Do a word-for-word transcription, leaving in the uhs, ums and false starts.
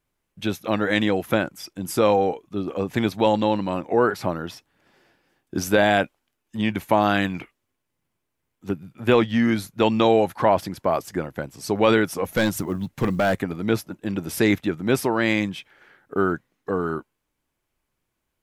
just under any old fence. And so the thing that's well known among oryx hunters is that you need to find that they'll use, they'll know of crossing spots to get on fences. So whether it's a fence that would put them back into the mis- into the safety of the missile range, or or